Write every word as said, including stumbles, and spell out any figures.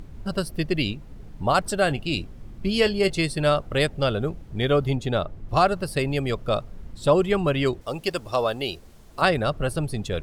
ప్రస్తుత స్థితిని మార్చడానికి పిఎల్ఏ చేసిన ప్రయత్నాలను నిరోధించిన భారత సైన్యం యొక్క శౌర్యం మరియు అంకితభావాన్ని ఆయన ప్రశంసించారు.